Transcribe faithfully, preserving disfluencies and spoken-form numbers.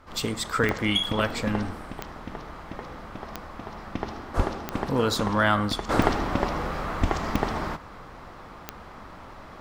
Chief's Creepy collection. Oh, there's some rounds.